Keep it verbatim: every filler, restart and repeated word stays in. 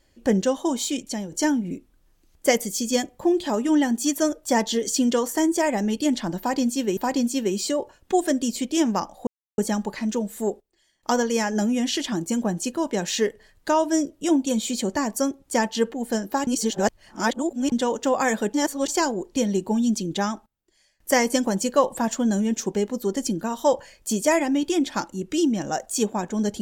本周后续将有降雨。在此期间，空调用量激增，加之新州三家燃煤电厂的发电机维发电机维修，部分地区电网或将不堪重负。澳大利亚能源市场监管机构表示，高温用电需求大增，加之部分发电机而新州周二和下午电力供应紧张。在监管机构发出能源储备不足的警告后，几家燃煤电厂已避免了计划中的停